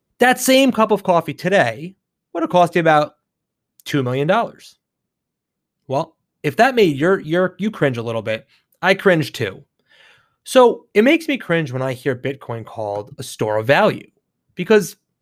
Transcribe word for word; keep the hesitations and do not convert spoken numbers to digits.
That same cup of coffee today would have cost you about two million dollars. Well, if that made your, your, you cringe a little bit, I cringe too. So it makes me cringe when I hear Bitcoin called a store of value, because